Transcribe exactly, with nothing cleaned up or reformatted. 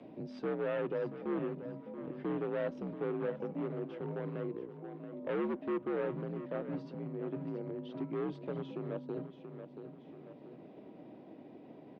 In silver iodide treated, and create a lasting photograph of the image from one negative. Although the paper had many copies to be made of the image, Daguerre's chemistry method